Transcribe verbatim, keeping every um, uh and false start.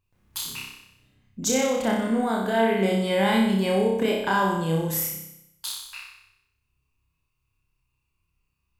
Je, utanunua gari lenye rangi nyeupe au nyeusi?